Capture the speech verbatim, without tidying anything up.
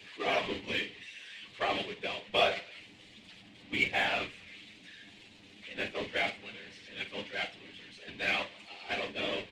Probably, probably don't. But we have N F L draft winners, N F L draft losers, and now I don't know